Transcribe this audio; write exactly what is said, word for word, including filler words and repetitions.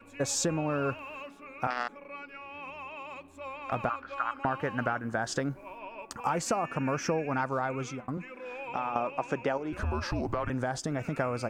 a similar uh, about the stock market and about investing. I saw a commercial whenever I was young, uh, a Fidelity commercial about investing. I think I was like